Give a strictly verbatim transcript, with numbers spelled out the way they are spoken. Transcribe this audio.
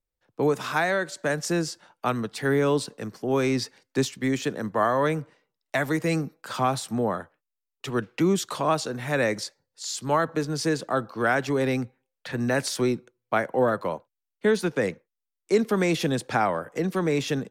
But with higher expenses on materials, employees, distribution, and borrowing, everything costs more. To reduce costs and headaches, smart businesses are graduating to NetSuite by Oracle. Here's the thing. Information is power. Information